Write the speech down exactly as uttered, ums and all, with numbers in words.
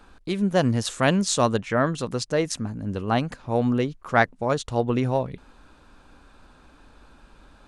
Even then, his friends saw the germs of the statesman in the lank, homely, crack-voiced Toberly Hoy.